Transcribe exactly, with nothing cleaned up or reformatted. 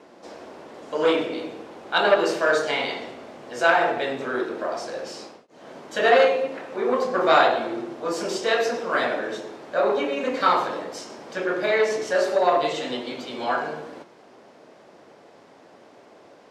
Believe me, I know this firsthand, as I have been through the process. Today, we want to provide you with some steps and parameters that will give you the confidence to prepare a successful audition at U T Martin